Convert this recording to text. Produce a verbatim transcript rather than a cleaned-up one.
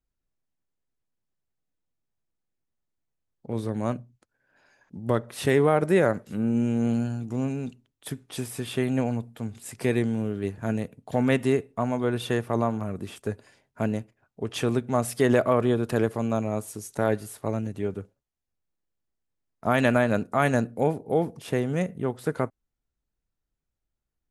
O zaman bak şey vardı ya, hmm, bunun Türkçesi şeyini unuttum. Scary Movie. Hani komedi ama böyle şey falan vardı işte. Hani o çığlık maskeyle arıyordu, telefondan rahatsız, taciz falan ediyordu. Aynen aynen aynen o o şey mi yoksa kat